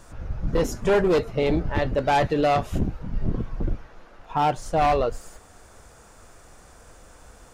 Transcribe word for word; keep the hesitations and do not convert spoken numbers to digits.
They stood with him at the Battle of Pharsalus.